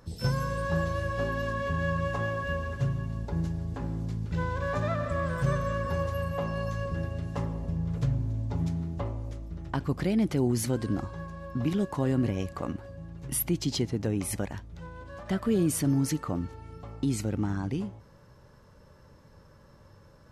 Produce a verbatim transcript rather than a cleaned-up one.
Ako krenete uzvodno, bilo kojom rekom, stići ćete do izvora. Tako je i sa muzikom. Izvor mali,